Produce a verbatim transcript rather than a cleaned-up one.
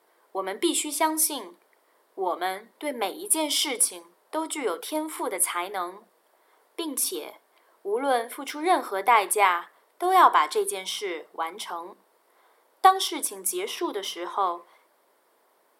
我们必须相信，我们对每一件事情都具有天赋的才能，并且无论付出任何代价，都要把这件事完成。当事情结束的时候，